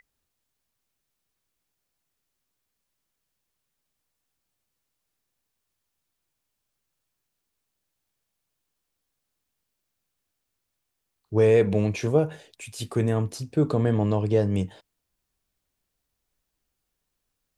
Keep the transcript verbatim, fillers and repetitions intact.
Ouais, bon, tu vois, tu t'y connais un petit peu quand même en organes, mais